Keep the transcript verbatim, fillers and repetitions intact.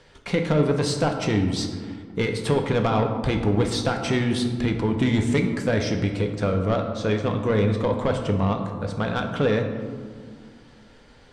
Kick over the statues. It's talking about people with statues. People, do you think they should be kicked over? So he's not agreeing, he's got a question mark. Let's make that clear.